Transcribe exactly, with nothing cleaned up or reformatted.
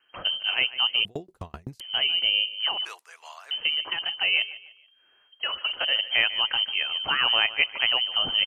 All kinds. Build their lives.